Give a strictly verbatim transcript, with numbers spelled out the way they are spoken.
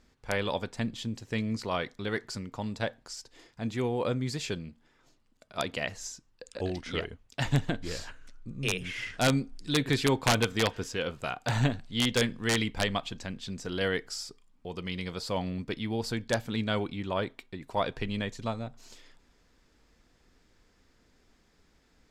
pay a lot of attention to things like lyrics and context, and you're a musician, I guess. All true. Yeah. yeah. Ish. Um, Lucas, you're kind of the opposite of that. You don't really pay much attention to lyrics or the meaning of a song, but you also definitely know what you like. Are you quite opinionated like that?